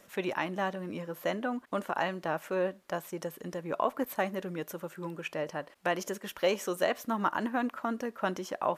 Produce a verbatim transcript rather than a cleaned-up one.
für die Einladung in ihre Sendung und vor allem dafür, dass sie das Interview aufgezeichnet und mir zur Verfügung gestellt hat. Weil ich das Gespräch so selbst nochmal anhören konnte, konnte ich auch